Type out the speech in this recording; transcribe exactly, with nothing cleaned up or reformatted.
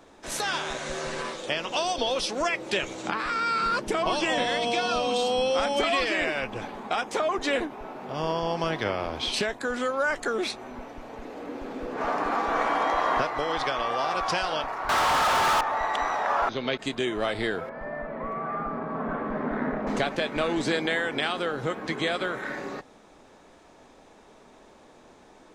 And almost wrecked him. Ah, I told Uh-oh. you. Here he goes. I told he did. you. I told you. Oh, my gosh. Checkers are wreckers. That boy's got a lot of talent. This will make you do right here. Got that nose in there. Now they're hooked together.